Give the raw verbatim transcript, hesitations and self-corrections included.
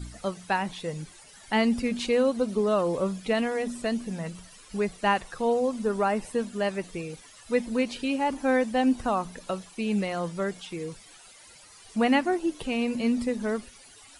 of fashion, and to chill the glow of generous sentiment with that cold, derisive levity with which he had heard them talk of female virtue. Whenever he came into her